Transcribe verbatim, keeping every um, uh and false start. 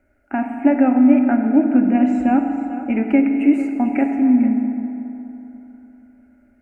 A flagorné un groupe d'achats et le cactus en catimini.